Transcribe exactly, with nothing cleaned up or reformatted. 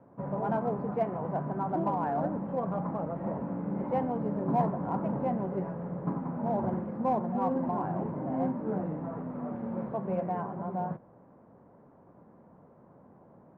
But when I walk to General's, that's another mile. Two and a half mile, that's all. The General's is more than, I think General's is more than, it's more than half a mile there. It's probably about another